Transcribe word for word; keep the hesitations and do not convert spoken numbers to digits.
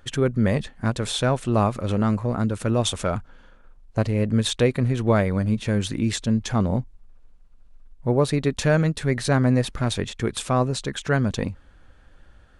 to admit, out of self-love as an uncle and a philosopher, that he had mistaken his way when he chose the eastern tunnel? Or was he determined to examine this passage to its farthest extremity?